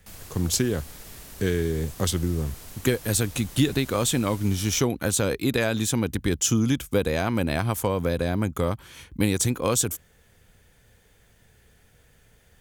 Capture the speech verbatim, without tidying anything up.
kommentere øh, og så videre. Altså, giver det ikke også en organisation? Altså, et er ligesom, at det bliver tydeligt, hvad det er, man er her for, og hvad det er, man gør. Men jeg tænker også, at